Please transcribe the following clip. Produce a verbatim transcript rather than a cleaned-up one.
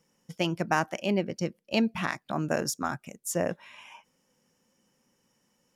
think about the innovative impact on those markets. So